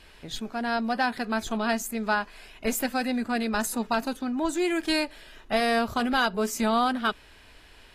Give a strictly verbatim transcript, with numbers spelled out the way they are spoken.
خواهش میکنم. ما در خدمت شما هستیم و استفاده میکنیم از صحبتاتون. موضوعی رو که خانم عباسیان هم